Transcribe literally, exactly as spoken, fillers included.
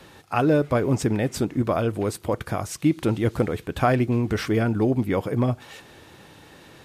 alle bei uns im Netz und überall, wo es Podcasts gibt. Und ihr könnt euch beteiligen, beschweren, loben, wie auch immer.